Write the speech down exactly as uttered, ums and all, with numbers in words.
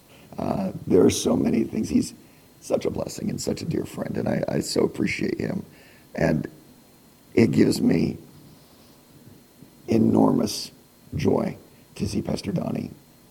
Uh, there are so many things. He's such a blessing and such a dear friend, and I, I so appreciate him. And it gives me enormous joy to see Pastor Donnie